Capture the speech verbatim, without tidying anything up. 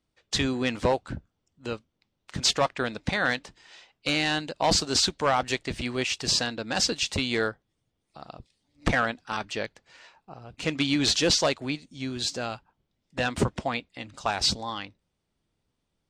to invoke the constructor and the parent, and also the super object if you wish to send a message to your uh, parent object uh, can be used just like we used uh, them for point and class line.